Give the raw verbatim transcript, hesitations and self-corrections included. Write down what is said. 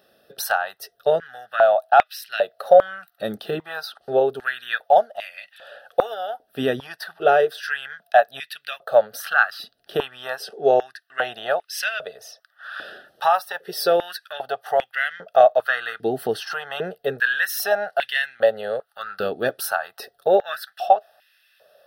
website, on mobile apps like Kong and K B S World Radio On Air, or via YouTube live stream at youtube.com slash KBS World Radio Service. Past episodes of the program are available for streaming in the Listen Again menu on the website or as podcast.